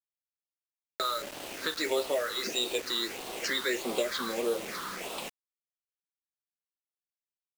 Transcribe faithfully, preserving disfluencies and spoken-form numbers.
Uh, fifty horsepower A C, fifty three-phase induction motor.